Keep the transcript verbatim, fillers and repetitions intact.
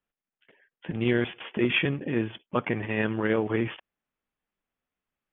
The nearest station is Buckenham railway station.